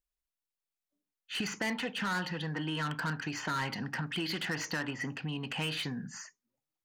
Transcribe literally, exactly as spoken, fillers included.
She spent her childhood in the Lyon countryside and completed her studies in communications.